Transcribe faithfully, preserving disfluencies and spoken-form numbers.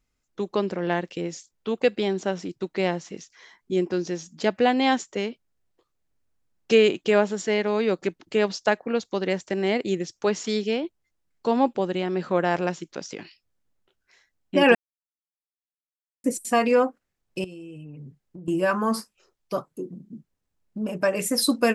tú controlar, que es tú qué piensas y tú qué haces. Y entonces ya planeaste qué, qué vas a hacer hoy o qué, qué obstáculos podrías tener y después sigue cómo podría mejorar la situación. Claro, es necesario, eh, digamos, to- me parece súper